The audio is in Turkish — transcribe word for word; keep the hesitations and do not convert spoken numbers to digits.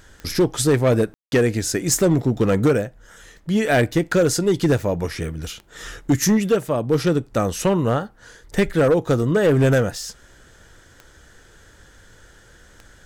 Çok kısa ifade etmek gerekirse İslam hukukuna göre bir erkek karısını iki defa boşayabilir. Üçüncü defa boşadıktan sonra tekrar o kadınla evlenemez.